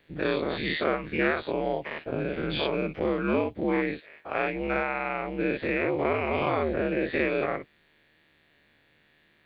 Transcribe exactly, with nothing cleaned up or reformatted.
de distancias o eh, por el pueblo, pues hay una, un deseo, bueno, de deseo